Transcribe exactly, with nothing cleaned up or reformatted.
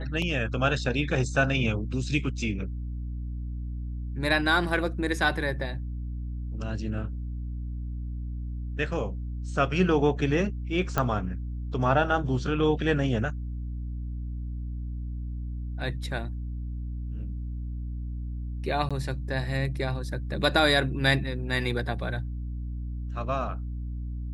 नहीं है, तुम्हारे शरीर का हिस्सा नहीं है, वो दूसरी कुछ चीज है। मेरा नाम हर वक्त मेरे साथ रहता है। ना जी ना। देखो, सभी लोगों के लिए एक समान है। तुम्हारा नाम दूसरे लोगों के लिए नहीं है ना। अच्छा, हम्म, क्या हो सकता है, क्या हो सकता है, बताओ यार, मैं मैं नहीं बता पा रहा। हवा।